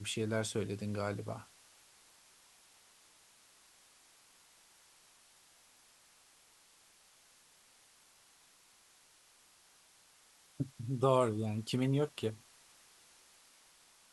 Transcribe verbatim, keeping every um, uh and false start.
Bir şeyler söyledin galiba. Doğru, yani kimin yok ki?